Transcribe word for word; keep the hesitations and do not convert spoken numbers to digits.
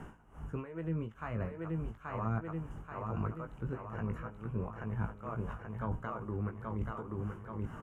คือไม่ไม่ได้มีไข้อะไรไม่ได้มีไข้ว่าแต่ว่าผมมันก็รู้สึกคันคันหัวคันคันก็คันเก่าๆดูมันก็มีเก่าดูมันก็มี